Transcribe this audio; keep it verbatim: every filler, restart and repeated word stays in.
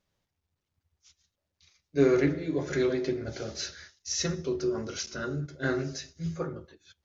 The review of related methods is simple to understand and informative.